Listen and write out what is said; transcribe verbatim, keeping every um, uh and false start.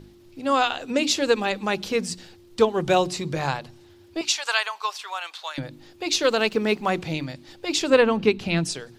You know, uh, make sure that my, my kids don't rebel too bad. Make sure that I don't go through unemployment. Make sure that I can make my payment. Make sure that I don't get cancer.